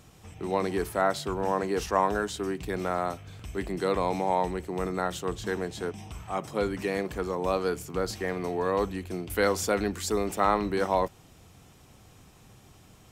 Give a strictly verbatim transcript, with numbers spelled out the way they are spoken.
We want to get faster, we want to get stronger so we can, uh, we can go to Omaha and we can win a national championship. I play the game because I love it. It's the best game in the world. You can fail seventy percent of the time and be a Hall of Famer.